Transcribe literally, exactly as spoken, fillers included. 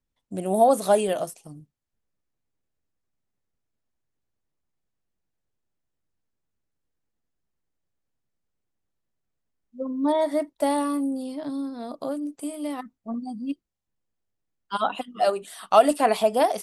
من وهو صغير اصلا. لما غبت عني اه قلت لي انا دي. اه حلو قوي. اقول لك على حاجه،